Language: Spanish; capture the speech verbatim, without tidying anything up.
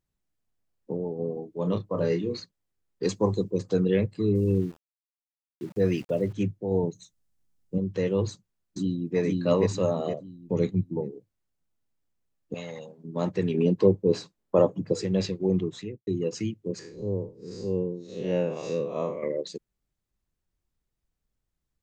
o buenos para ellos, es porque pues tendrían que dedicar equipos enteros y dedicados a, por ejemplo, eh, mantenimiento pues para aplicaciones en Windows siete y así, pues eso, eso, eh,